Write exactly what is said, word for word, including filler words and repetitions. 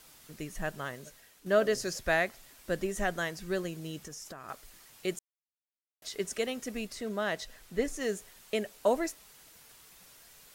these headlines. No disrespect, but these headlines really need to stop. It's it's getting to be too much. This is in over